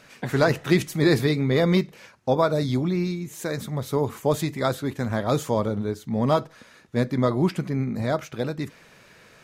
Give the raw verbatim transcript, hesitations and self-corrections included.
Vielleicht trifft es mir deswegen mehr mit. Aber der Juli ist, sagen wir so, vorsichtig ausgedrückt ein herausforderndes Monat, während im August und im Herbst relativ